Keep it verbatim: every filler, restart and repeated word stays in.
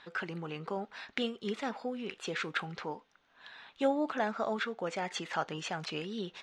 克里姆林宫，并一再呼吁结束冲突。由乌克兰和欧洲国家起草的一项决议